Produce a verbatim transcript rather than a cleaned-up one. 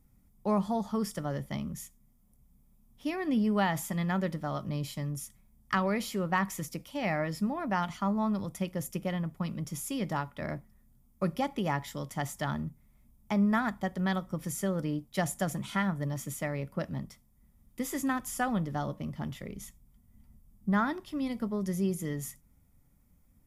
or a whole host of other things. Here in the U S and in other developed nations, our issue of access to care is more about how long it will take us to get an appointment to see a doctor or get the actual test done, and not that the medical facility just doesn't have the necessary equipment. This is not so in developing countries. Non-communicable diseases